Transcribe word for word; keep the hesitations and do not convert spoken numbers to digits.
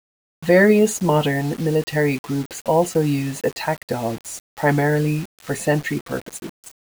Various modern military groups also use attack dogs, primarily for sentry purposes.